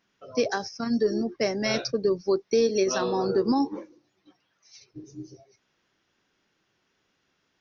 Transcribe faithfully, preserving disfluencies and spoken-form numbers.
afin de nous permettre de voter les amendements.